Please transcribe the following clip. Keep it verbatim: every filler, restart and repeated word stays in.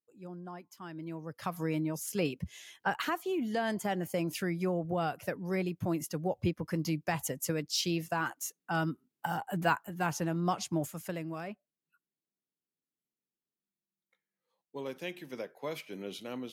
your nighttime and your recovery and your sleep. Uh, have you learned anything through your work that really points to what people can do better to achieve that, um, uh, that, that in a much more fulfilling way? Well, I thank you for that question. As an